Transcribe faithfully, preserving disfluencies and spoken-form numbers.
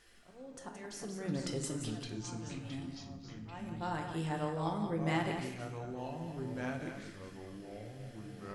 Old tiresome rheumatism. By and by, he had a long rheumatic. He had a long rheumatic.